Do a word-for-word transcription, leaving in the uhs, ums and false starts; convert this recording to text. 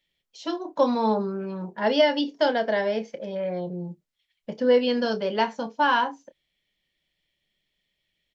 Yo como mm, había visto la otra vez, em, estuve viendo The Last of Us,